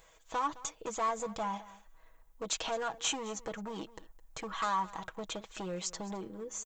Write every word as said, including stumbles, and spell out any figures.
Thought is as a death, which cannot choose But weep to have that which it fears to lose.